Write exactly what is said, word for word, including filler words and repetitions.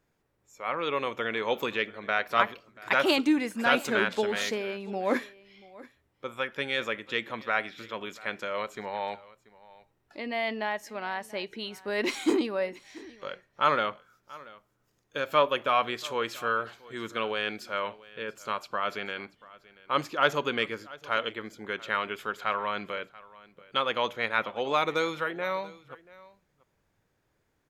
So I really don't know what they're going to do. Hopefully Jake can come back. So I, I can't do this Naito bullshit anymore. But the thing is, like, if Jake comes back, he's just going to lose Kento at Sumo Hall. And then that's when I say peace, but anyways. But I don't know. I don't know. It felt like the obvious choice for who was going to win, so it's not surprising. And I'm, I just hope they make his title, give him some good challenges for his title run, but not like All Japan has a whole lot of those right now.